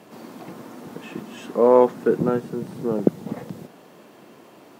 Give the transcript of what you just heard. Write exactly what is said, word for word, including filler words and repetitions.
It should just all fit nice and snug.